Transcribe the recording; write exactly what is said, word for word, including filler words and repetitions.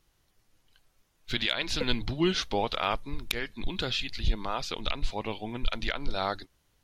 Für die einzelnen Boule-Sportarten gelten unterschiedliche Maße und Anforderungen an die Anlagen.